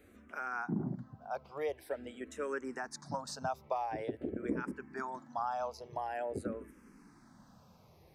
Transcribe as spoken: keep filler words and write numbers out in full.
uh, a grid from the utility that's close enough by? Do we have to build miles and miles of